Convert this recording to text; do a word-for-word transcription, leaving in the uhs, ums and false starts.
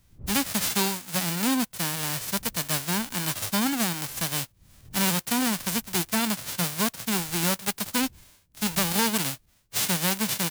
לי חשוב ואני רוצה לעשות את הדבר הנכון והמוסרי. אני רוצה להחזיק בעיקר מחשבות חיוביות בתוכי, כי ברור לי שרגע של